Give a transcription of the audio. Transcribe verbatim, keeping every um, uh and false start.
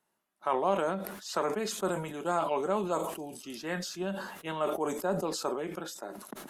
Alhora, serveix per a millorar el grau d'autoexigència en la qualitat del servei prestat.